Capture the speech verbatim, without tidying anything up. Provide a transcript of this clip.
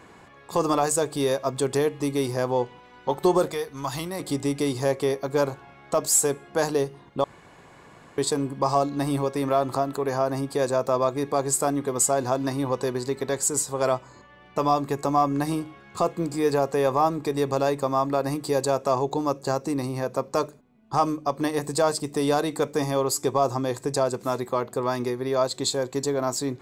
खुद मुलाहिज़ा किए, अब जो डेट दी गई है वो अक्टूबर के महीने की दी गई है कि अगर तब से पहले ऑपरेशन बहाल नहीं होती, इमरान खान को रिहा नहीं किया जाता, बाकी पाकिस्तानियों के मसाइल हल नहीं होते, बिजली के टैक्सेस वगैरह तमाम के तमाम नहीं ख़त्म किए जाते, अवाम के लिए भलाई का मामला नहीं किया जाता, हुकूमत चाहती नहीं है, तब तक हम अपने एहतजाज की तैयारी करते हैं और उसके बाद हम एहतजाज अपना रिकॉर्ड करवाएंगे। वीडियो आज की शेयर कीजिएगा नाज़रीन।